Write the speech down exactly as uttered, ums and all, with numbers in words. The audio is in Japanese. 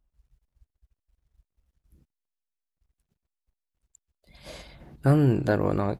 なんだろうな。